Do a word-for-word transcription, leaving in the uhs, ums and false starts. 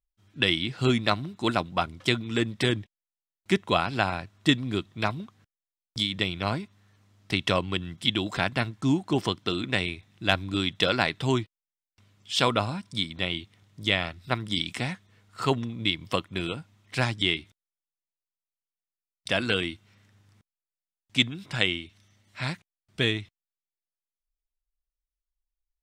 đẩy hơi nóng của lòng bàn chân lên trên. Kết quả là trên ngực nóng. Vị này nói, thầy trò mình chỉ đủ khả năng cứu cô Phật tử này làm người trở lại thôi. Sau đó vị này và năm vị khác không niệm Phật nữa, ra về. Trả lời: kính thầy hát pê.